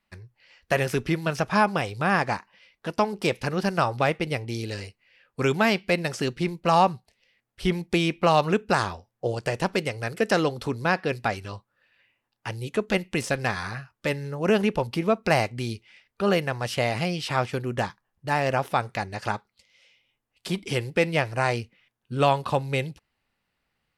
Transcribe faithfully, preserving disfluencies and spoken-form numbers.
แต่หนังสือพิมพ์มันสภาพใหม่มากอ่ะก็ต้องเก็บทนุถนอมไว้เป็นอย่างดีเลยหรือไม่เป็นหนังสือพิมพ์ปลอมพิมพ์ปีปลอมหรือเปล่าโอ้แต่ถ้าเป็นอย่างนั้นก็จะลงทุนมากเกินไปเนาะอันนี้ก็เป็นปริศนาเป็นเรื่องที่ผมคิดว่าแปลกดีก็เลยนำมาแชร์ให้ชาวชวนดูดะได้รับฟังกันนะครับคิดเห็นเป็นอย่างไรลองคอมเมนต์